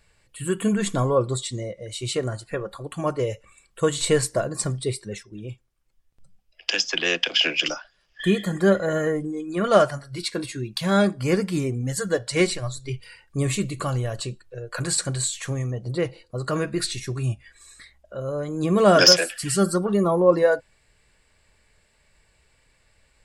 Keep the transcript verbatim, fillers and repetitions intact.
주주 튼두시 나로를 도스치네 시셰란지 페바 통고 통마데 토지 체스다 는 삼제스들 쇼기 테스트레 덕션줄라 디 탄데 녀라 탄데 디치컬 쇼기 캬 게르기 메자다 제치 가서디 녀시 디칼이야 지 컨테스트 컨테스트 중요메데 아주 카메 빅스 쇼기 어 녀라 다 지사 저불이 나로리아